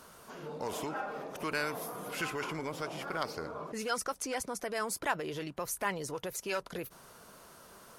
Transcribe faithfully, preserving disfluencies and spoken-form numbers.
osób, które w przyszłości mogą stracić pracę. Związkowcy jasno stawiają sprawę, jeżeli powstanie z Łoczewskiej odkrywki.